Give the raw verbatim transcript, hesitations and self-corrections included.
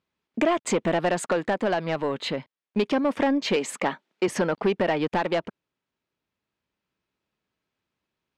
Grazie per aver ascoltato la mia voce. Mi chiamo Francesca e sono qui per aiutarvi a